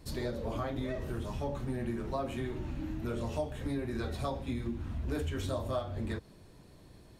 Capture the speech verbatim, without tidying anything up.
stands behind you. There's a whole community that loves you. There's a whole community that's helped you lift yourself up and get